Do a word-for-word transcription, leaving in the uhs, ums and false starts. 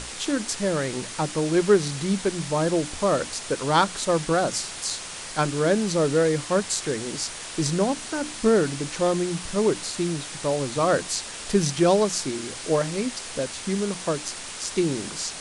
Richard tearing at the liver's deep and vital part that racks our breasts and rends our very heartstrings is not that bird the charming poet sings with all his arts. 'Tis jealousy or hate that human hearts stings.